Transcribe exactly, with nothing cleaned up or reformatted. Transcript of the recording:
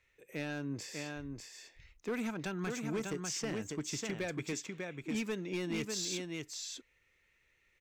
And and they really haven't done much, with, done it much with it since, which is too bad because too bad because even in even its in its